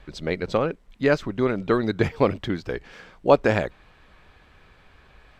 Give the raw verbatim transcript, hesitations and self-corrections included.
It's maintenance on it? Yes, we're doing it during the day on a Tuesday. What the heck?